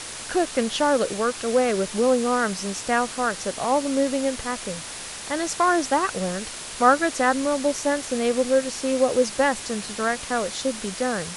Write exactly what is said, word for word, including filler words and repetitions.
Cook and Charlotte worked away with willing arms and stout hearts at all the moving and packing, and as far as that went, Margaret's admirable sense enabled her to see what was best and to direct how it should be done.